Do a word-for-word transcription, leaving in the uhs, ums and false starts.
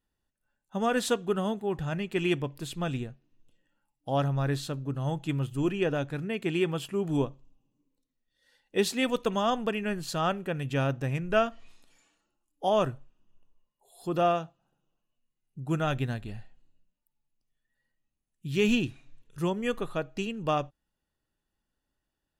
ہمارے سب گناہوں کو اٹھانے کے لیے بپتسمہ لیا اور ہمارے سب گناہوں کی مزدوری ادا کرنے کے لیے مصلوب ہوا۔ اس لیے وہ تمام بنی نوع انسان کا نجات دہندہ اور خدا گناہ گنا گیا ہے۔ یہی رومیو کا خط تین باب